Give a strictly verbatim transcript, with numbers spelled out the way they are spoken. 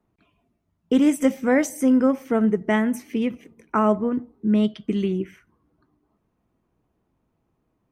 It is the first single from the band's fifth album, "Make Believe".